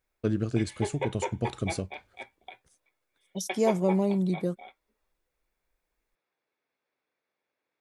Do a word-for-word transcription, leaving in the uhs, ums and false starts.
la liberté d'expression quand on se comporte comme ça. Est-ce qu'il y a vraiment une liberté